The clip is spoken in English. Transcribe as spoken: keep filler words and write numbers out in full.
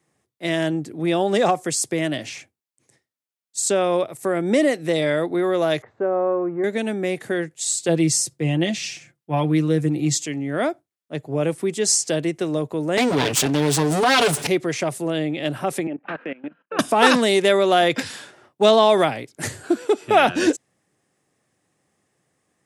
and we only offer Spanish. So for a minute there, we were like, so you're going to make her study Spanish while we live in Eastern Europe? Like, what if we just studied the local language? And there was a lot of paper shuffling and huffing and puffing. Finally, they were like, well, all right. Yeah,